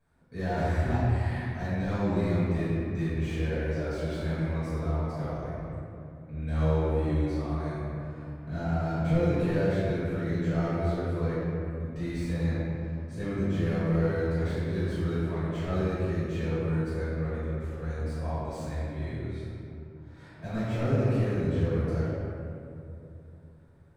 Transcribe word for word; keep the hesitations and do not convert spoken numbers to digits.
Yeah, I know Liam did didn't share his Esther's Family one, so that one's got like no views on it. Uh, Charlie the Kid actually did a pretty good job. It was sort of like decent. Same with the Jailbirds. Actually, it's really funny. Charlie the Kid, Jailbirds, and Running from Fritz all have the same views. And like Charlie the Kid and the Jailbirds,